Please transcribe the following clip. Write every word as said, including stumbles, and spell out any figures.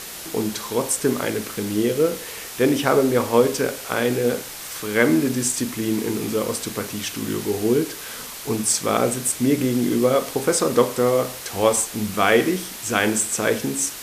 und trotzdem eine Premiere, denn ich habe mir heute eine fremde Disziplin in unser Osteopathiestudio geholt. Und zwar sitzt mir gegenüber Professor Doktor Thorsten Weidig, seines Zeichens